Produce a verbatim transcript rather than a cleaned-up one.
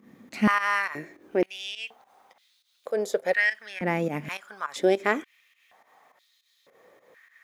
ค่ะ วันนี้คุณสุภฤกษ์มีอะไรอยากให้คุณหมอช่วยคะ?